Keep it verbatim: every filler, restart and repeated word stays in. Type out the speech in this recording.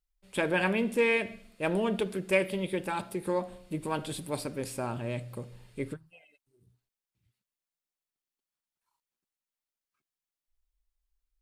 Cioè veramente è molto più tecnico e tattico di quanto si possa pensare, ecco. E quindi